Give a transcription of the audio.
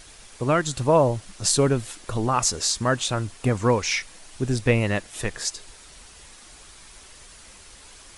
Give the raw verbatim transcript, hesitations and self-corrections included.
The largest of all, a sort of colossus, marched on Gavroche, with his bayonet fixed.